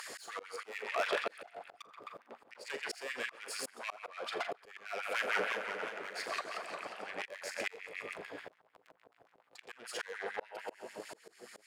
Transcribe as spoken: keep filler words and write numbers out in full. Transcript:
sort of a budget. Let's take the same inputs as the cloud budget. They have an effective maybe X K to demonstrate multiple